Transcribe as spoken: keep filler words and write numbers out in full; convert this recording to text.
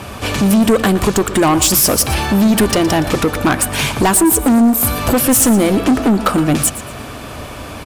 wie du ein Produkt launchen sollst, wie du denn dein Produkt magst. Lass uns uns professionell und unkonventionell